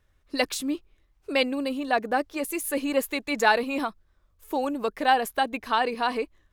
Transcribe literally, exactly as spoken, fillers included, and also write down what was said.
ਲਕਸ਼ਮੀ, ਮੈਨੂੰ ਨਹੀਂ ਲੱਗਦਾ ਕੀ ਅਸੀਂ ਸਹੀ ਰਸਤੇ 'ਤੇ ਜਾ ਰਹੇ ਹਾਂ। ਫੋਨ ਵੱਖਰਾ ਰਸਤਾ ਦਿਖਾ ਰਿਹਾ ਹੈ।